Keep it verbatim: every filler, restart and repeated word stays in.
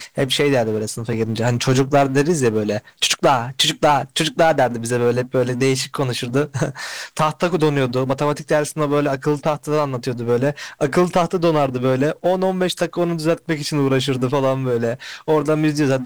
Hep şey derdi böyle sınıfa gelince. Hani çocuklar deriz ya böyle. Çocuklar, çocuklar, çocuklar derdi bize böyle böyle değişik konuşurdu. Tahta donuyordu. Matematik dersinde böyle akıllı tahtadan anlatıyordu böyle. Akıllı tahta donardı böyle. on on beş dakika onu düzeltmek için uğraşırdı falan böyle. Oradan biz diyoruz